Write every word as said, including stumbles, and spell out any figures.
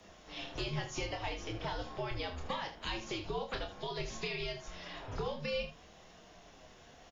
in Hacienda Heights in California. But I say go for the full experience. Go big.